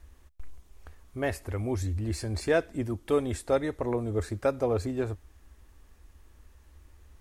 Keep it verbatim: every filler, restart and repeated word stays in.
Mestre, músic, llicenciat i doctor en història per la Universitat de les Illes Balears.